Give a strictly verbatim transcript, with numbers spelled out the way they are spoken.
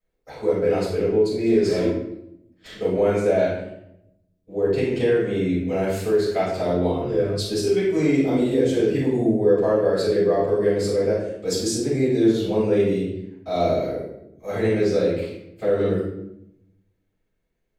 who have been hospitable to me is like the ones that were taking care of me when I first got to Taiwan. Yeah. Specifically, I mean, yeah, sure, the people who were a part of our study abroad program and stuff like that, but specifically there's this one lady, uh, her name is like, if I remember,